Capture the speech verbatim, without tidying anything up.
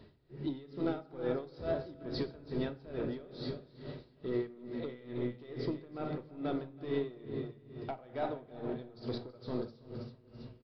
Y es una poderosa y preciosa enseñanza de Dios, eh, eh, que es un tema profundamente arraigado en, en nuestros corazones.